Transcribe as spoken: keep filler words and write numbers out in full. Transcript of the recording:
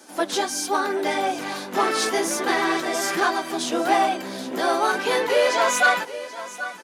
For just one day, watch this madness, colorful charade. No one can be just like